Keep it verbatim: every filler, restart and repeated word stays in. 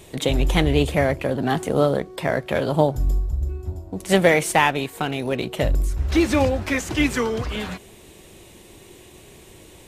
The Jamie Kennedy character, the Matthew Lillard character, the whole... These are very savvy, funny, witty kids.